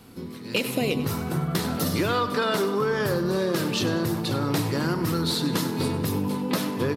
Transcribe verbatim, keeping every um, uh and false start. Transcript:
F M. Y'all gotta wear them shantung gambler suits.